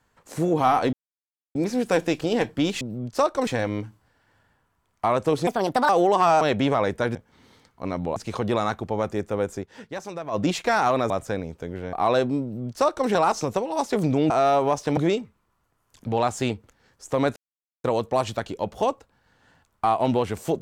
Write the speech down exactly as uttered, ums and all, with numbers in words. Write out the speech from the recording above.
Fúha, myslím, že to aj v tej knihe píš celkom všem. Ale to už nie to bola úloha mojej bývalej, takže ona bola, vždy chodila nakupovať tieto veci. Ja som dával dyška a ona dala ceny, takže... Ale celkom že lacno, to bolo vlastne v Nung, uh, vlastne Mokvi. Bol asi sto metrov od pláže taký obchod a on bol, že fut,